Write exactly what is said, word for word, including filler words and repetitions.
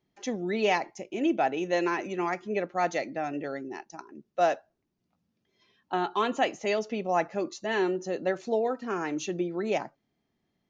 to react to anybody, then I, you know, I can get a project done during that time. But uh, on-site salespeople, I coach them to their floor time should be reactive.